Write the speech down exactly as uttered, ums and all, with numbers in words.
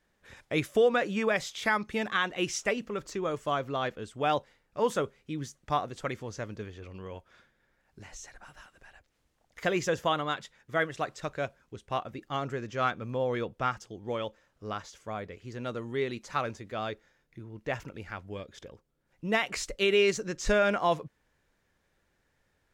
A former U S champion and a staple of two oh five Live as well. Also, he was part of the twenty-four seven division on Raw. Less said about that, the better. Kalisto's final match, very much like Tucker, was part of the Andre the Giant Memorial Battle Royal last Friday. He's another really talented guy who will definitely have work still. Next, it is the turn of